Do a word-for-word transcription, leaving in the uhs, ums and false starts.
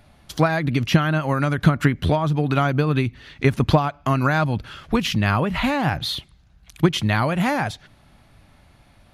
flag to give China or another country plausible deniability if the plot unraveled, which now it has. Which now it has.